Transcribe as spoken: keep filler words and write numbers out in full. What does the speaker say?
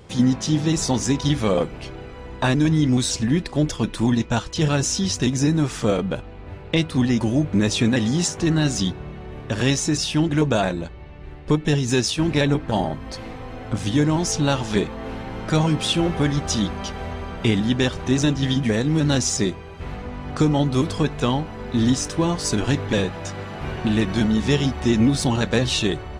définitive et sans équivoque. Anonymous lutte contre tous les partis racistes et xénophobes. Et tous les groupes nationalistes et nazis. Récession globale. Paupérisation galopante. Violence larvée. Corruption politique. Et libertés individuelles menacées. Comme en d'autres temps, l'histoire se répète. Les demi-vérités nous sont rabâchées.